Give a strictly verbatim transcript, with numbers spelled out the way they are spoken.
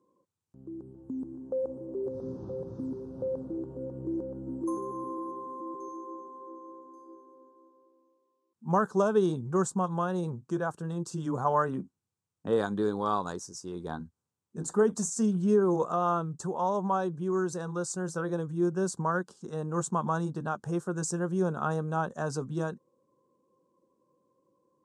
Mark Levy, Norsemont Mining, good afternoon to you. How are you? Hey, I'm doing well. Nice to see you again. It's great to see you. Um, to all of my viewers and listeners that are going to view this, Mark and Norsemont Mining did not pay for this interview, and I am not, as of yet,